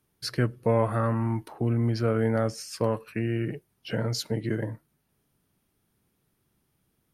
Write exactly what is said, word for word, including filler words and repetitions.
که با هم پول میذارین از ساقی جنس میگیرین.